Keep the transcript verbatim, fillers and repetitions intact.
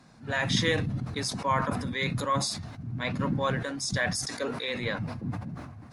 Blackshear is part of the Waycross Micropolitan Statistical Area.